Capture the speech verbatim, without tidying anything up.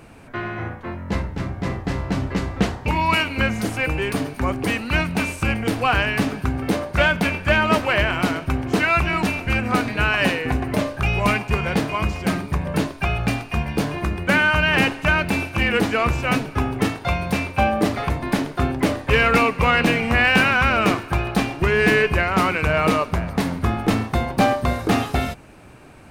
Who is Mississippi? Must be Mississippi's wife. Dressed in Delaware, sure do fit her nice. Going to that function down at Tuxedo Junction. Dear old Birmingham, way down in Alabama.